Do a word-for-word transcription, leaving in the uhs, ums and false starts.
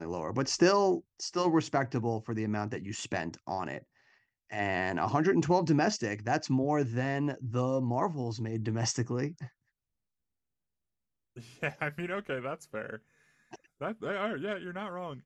lower, but still, still respectable for the amount that you spent on it. And one hundred twelve domestic, that's more than the Marvels made domestically. Yeah, I mean, okay, that's fair. That they are, yeah, you're not wrong.